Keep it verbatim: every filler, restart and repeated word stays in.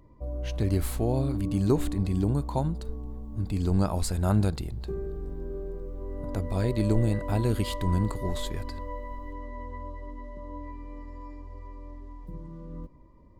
Stell dir vor, wie die Luft in die Lunge kommt und die Lunge auseinanderdehnt und dabei die Lunge in alle Richtungen groß wird.